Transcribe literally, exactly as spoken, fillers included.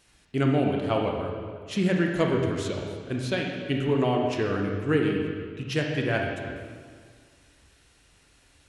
In a moment, however, she had recovered herself and sank into an armchair in a grave, dejected attitude.